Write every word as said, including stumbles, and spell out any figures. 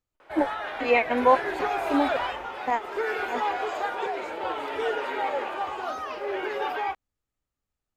Bien, vos, ¿cómo estás?